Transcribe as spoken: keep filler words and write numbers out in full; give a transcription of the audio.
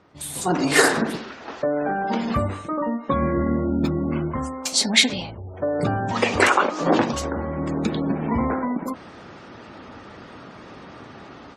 范宁，什么视频？我给你看吧。